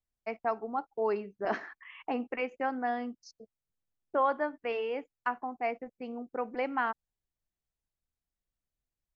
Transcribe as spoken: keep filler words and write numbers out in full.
acontece alguma coisa. É impressionante. Toda vez acontece assim um problema.